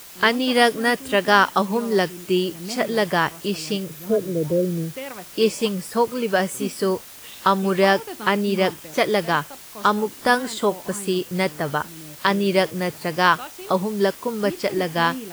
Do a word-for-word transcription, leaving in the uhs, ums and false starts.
ꯑꯅꯤꯔꯛ ꯅꯠꯇ꯭ꯔꯒ ꯑꯍꯨꯝꯂꯛꯇꯤ ꯆꯠꯂꯒ ꯏꯁꯤꯡ ꯁꯣꯛꯂꯗꯣꯏꯅꯤ꯫ ꯏꯁꯤꯡ ꯁꯣꯛꯂꯤꯕ ꯑꯁꯤꯁꯨ ꯑꯃꯨꯔꯛ ꯑꯅꯤꯔꯛ ꯆꯠꯂꯒ ꯑꯃꯨꯛꯇꯪ ꯁꯣꯛꯄꯁꯤ ꯅꯠꯇꯕ ꯑꯅꯤꯔꯛ ꯅꯠꯇ꯭ꯔꯒ ꯑꯍꯨꯝꯂꯛꯀꯨꯝꯕ ꯆꯠꯂꯒ